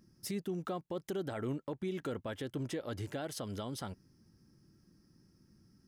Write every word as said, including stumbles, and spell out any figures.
ती तुमकां पत्र धाडून अपील करपाचे तुमचे अधिकार समजावन सांगता.